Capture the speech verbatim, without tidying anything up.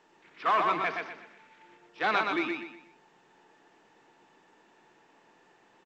Charlton Heston, Janet Leigh.